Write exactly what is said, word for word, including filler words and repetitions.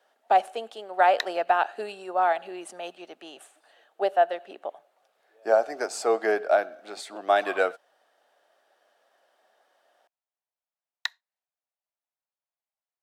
by thinking rightly about who you are and who he's made you to be f- with other people. Yeah, I think that's so good. I'm just reminded of